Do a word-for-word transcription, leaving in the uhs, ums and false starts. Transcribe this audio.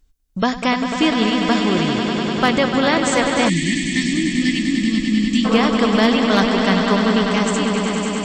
Bahkan Firly Bahuri pada bulan September tahun dua ribu dua puluh tiga kembali melakukan komunikasi dengan